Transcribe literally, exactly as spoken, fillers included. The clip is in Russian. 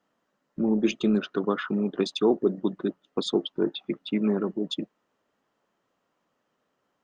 Мы убеждены, что ваша мудрость и опыт будут способствовать эффективной работе.